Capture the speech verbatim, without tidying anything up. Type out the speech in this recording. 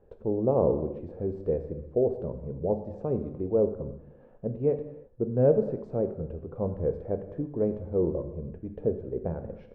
Lal, which his hostess enforced on him, was decidedly welcome, and yet the nervous excitement of the contest had too great a hold on him to be totally banished.